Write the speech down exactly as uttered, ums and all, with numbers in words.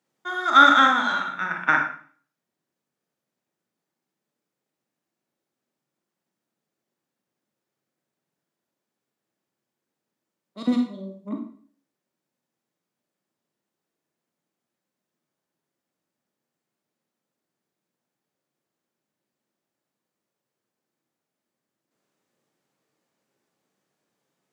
อา ๆ ๆ ๆ ๆ ๆ อือฮึ